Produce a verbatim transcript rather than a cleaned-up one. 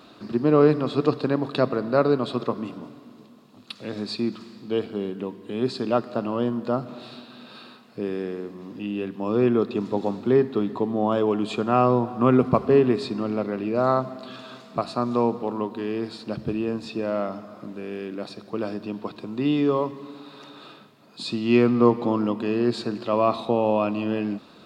El primero es, nosotros tenemos que aprender de nosotros mismos. Es decir, desde lo que es el Acta noventa eh, y el modelo tiempo completo y cómo ha evolucionado, no en los papeles, sino en la realidad, pasando por lo que es la experiencia de las escuelas de tiempo extendido, siguiendo con lo que es el trabajo a nivel